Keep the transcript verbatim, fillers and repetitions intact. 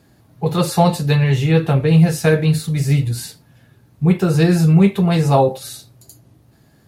Outras fontes de energia também recebem subsídios, muitas vezes muito mais altos.